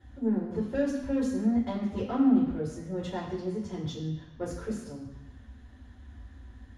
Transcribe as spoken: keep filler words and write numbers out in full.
The first person and the only person who attracted his attention was Crystal.